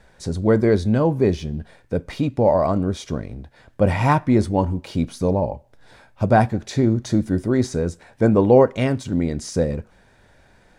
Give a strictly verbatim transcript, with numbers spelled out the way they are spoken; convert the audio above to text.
It says, where there is no vision, the people are unrestrained, but happy is one who keeps the law. Habakkuk two, two through three says, then the Lord answered me and said,